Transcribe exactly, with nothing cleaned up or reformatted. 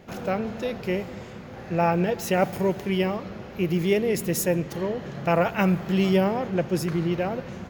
Importante que la N E P se apropria y diviene este centro para ampliar la posibilidad